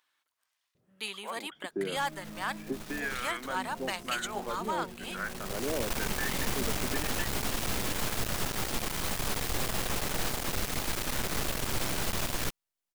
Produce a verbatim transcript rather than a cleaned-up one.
delivery પ્રક્રિયા દરમિયાન courier દ્વારા પેકેજ ગુમાવવા અંગે